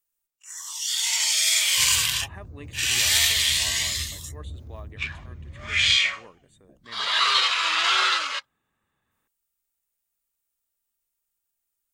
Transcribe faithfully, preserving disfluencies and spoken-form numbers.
I'll have links to the article online in my sources blog at return to traditions dot org. That's the name of it.